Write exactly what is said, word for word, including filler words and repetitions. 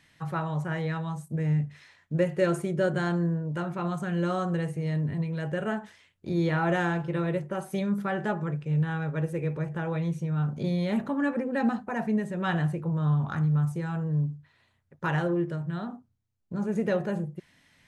famosa, digamos, de, de este osito tan, tan famoso en Londres y en, en Inglaterra. Y ahora quiero ver esta sin falta porque nada, me parece que puede estar buenísima. Y es como una película más para fin de semana, así como animación para adultos, ¿no? No sé si te gusta ese estilo.